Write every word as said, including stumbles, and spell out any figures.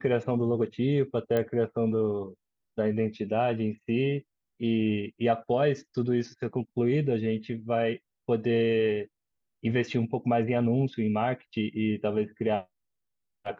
criação do logotipo, até a criação do, da identidade em si, e, e após tudo isso ser concluído, a gente vai poder investir um pouco mais em anúncio, em marketing, e talvez criar